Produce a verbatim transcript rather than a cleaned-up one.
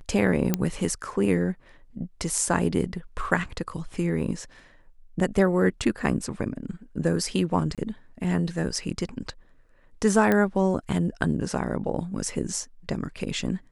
Terry, with his clear, decided, practical theories, that there were two kinds of women, those he wanted and those he didn't. Desirable and undesirable was his demarcation.